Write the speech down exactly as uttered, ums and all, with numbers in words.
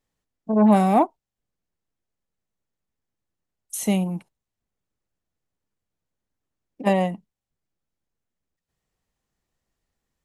Aham, sim, é.